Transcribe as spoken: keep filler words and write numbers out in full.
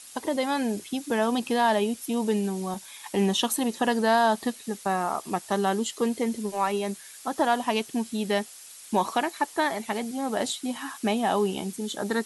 فاكرة دايما في برامج كده على يوتيوب انه ان الشخص اللي بيتفرج ده طفل فما تطلعلوش كونتنت معين او تطلعله حاجات مفيدة. مؤخرا حتى الحاجات دي ما بقاش ليها حماية قوي، يعني انت مش قادرة